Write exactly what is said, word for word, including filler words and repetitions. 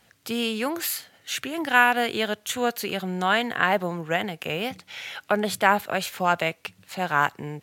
Die Jungs spielen gerade ihre Tour zu ihrem neuen Album Renegade und ich darf euch vorweg verraten,